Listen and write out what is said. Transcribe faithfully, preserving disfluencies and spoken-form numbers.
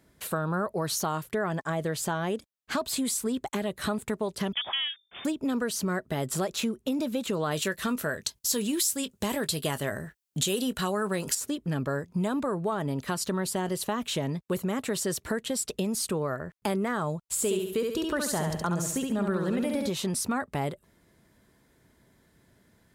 Firmer or softer on either side? Helps you sleep at a comfortable temperature. Sleep Number smart beds let you individualize your comfort, so you sleep better together. J D Power ranks Sleep Number number one in customer satisfaction with mattresses purchased in-store. And now, save fifty percent on the Sleep Number limited edition smart bed